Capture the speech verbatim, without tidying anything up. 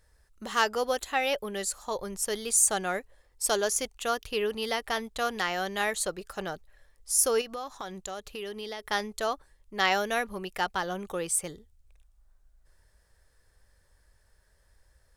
ভাগবথাৰে ঊনৈছ শ ঊনচল্লিছ চনৰ চলচ্চিত্ৰ থিৰুনীলাকান্ত নায়নাৰ ছবিখনত শৈব সন্ত থিৰুনীলাকান্ত নায়নাৰ ভূমিকা পালন কৰিছিল।